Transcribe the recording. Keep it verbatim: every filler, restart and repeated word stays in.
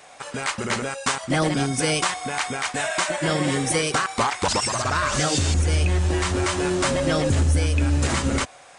No music, no music, no music, no music.